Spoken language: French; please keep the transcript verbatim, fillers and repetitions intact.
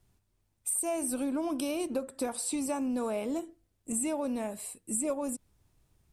seize rue Longué Docteur Suzanne Noël, zéro neuf, zéro zéro